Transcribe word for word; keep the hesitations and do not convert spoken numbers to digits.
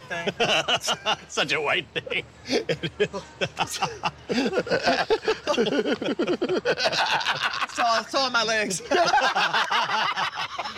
thing. Such a white thing. Saw, saw my legs.